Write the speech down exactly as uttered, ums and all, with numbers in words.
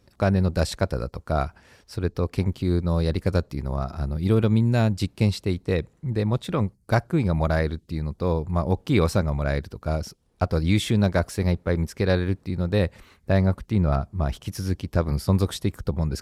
お金の出し方だとか、それと研究のやり方っていうのはあのいろいろみんな実験していて、でもちろん学位がもらえるっていうのと、まあ、大きい予算がもらえるとか、あとは優秀な学生がいっぱい見つけられるっていうので、大学っていうのはまあ引き続き多分存続していくと思うんです